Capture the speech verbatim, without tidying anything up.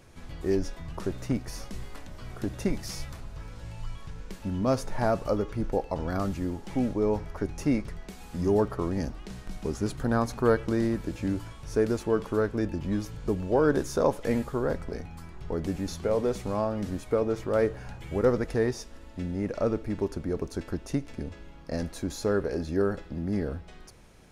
is critiques. Critiques. You must have other people around you who will critique your Korean. Was this pronounced correctly? Did you say this word correctly? Did you use the word itself incorrectly? Or did you spell this wrong? Did you spell this right? Whatever the case, you need other people to be able to critique you and to serve as your mirror